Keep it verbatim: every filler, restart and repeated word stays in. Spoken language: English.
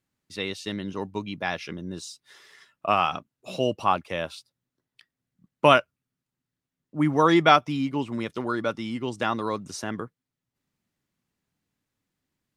Isaiah Simmons or Boogie Basham in this uh, whole podcast. But we worry about the Eagles when we have to worry about the Eagles down the road in December.